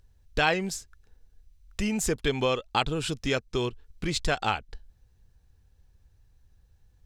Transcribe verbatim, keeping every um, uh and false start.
Times, তিন September আঠারোশো তিয়াত্তর, পৃষ্ঠা আট